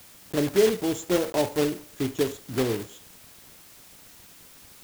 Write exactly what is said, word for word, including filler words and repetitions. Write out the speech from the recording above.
Campaign poster often features girls.